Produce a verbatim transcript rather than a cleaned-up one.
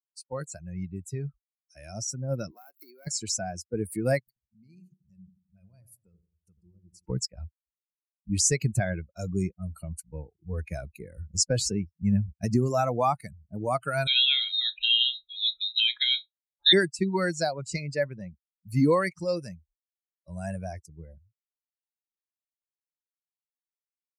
sports. I know you do too. I also know that a lot that you exercise. But if you're like me and my wife, the, the beloved sports gal, you're sick and tired of ugly, uncomfortable workout gear. Especially, you know, I do a lot of walking. I walk around. Here are two words that will change everything. Vuori Clothing, a line of activewear.